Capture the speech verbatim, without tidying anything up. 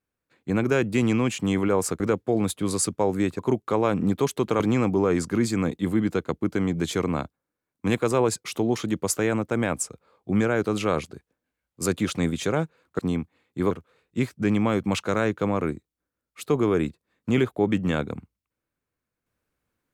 Иногда день и ночь не являлся, когда полностью засыпал ветер. Вокруг кола не то что травнина была изгрызена и выбита копытами до черна. Мне казалось, что лошади постоянно томятся, умирают от жажды. В затишные вечера к ним и вокруг их донимают мошкара и комары. Что говорить, нелегко беднягам.